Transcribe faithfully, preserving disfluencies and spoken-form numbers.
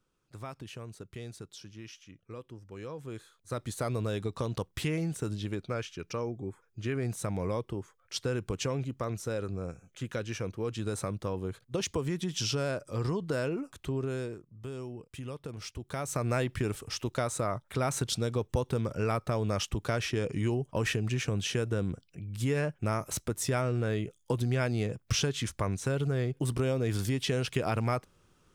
dwa tysiące pięćset trzydzieści lotów bojowych, zapisano na jego konto pięćset dziewiętnaście czołgów, dziewięć samolotów, cztery pociągi pancerne, kilkadziesiąt łodzi desantowych. Dość powiedzieć, że Rudel, który był pilotem Sztukasa, najpierw Sztukasa klasycznego, potem latał na Sztukasie Ju osiemdziesiąt siedem G na specjalnej odmianie przeciwpancernej, uzbrojonej w dwie ciężkie armaty.